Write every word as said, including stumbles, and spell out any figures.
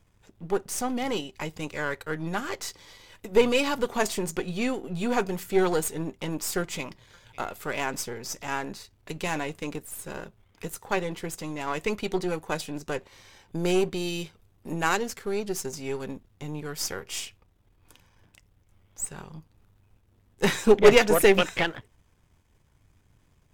what so many, I think, Eric, are not, they may have the questions, but you you have been fearless in, in searching uh, for answers. And again, I think it's uh, it's quite interesting now. I think people do have questions, but maybe not as courageous as you in, in your search. So, what yes, do you have to what, say? What can,